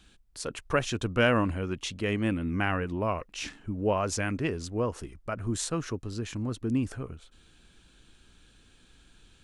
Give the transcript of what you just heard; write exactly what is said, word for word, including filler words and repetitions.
such pressure to bear on her that she gave in and married Larch, who was and is wealthy, but whose social position was beneath hers.